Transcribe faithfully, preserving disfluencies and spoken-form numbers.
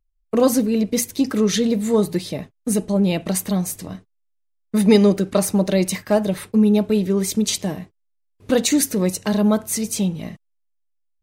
Розовые лепестки кружили в воздухе, заполняя пространство. В минуты просмотра этих кадров у меня появилась мечта – прочувствовать аромат цветения.